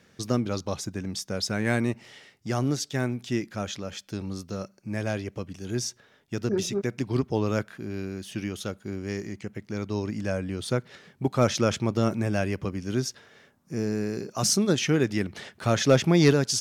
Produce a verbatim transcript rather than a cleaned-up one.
Hızdan biraz bahsedelim istersen. Yani yalnızken ki karşılaştığımızda neler yapabiliriz? Ya da Hı hı. bisikletli grup olarak e, sürüyorsak e, ve köpeklere doğru ilerliyorsak bu karşılaşmada neler yapabiliriz? E, aslında şöyle diyelim, karşılaşma yeri açısından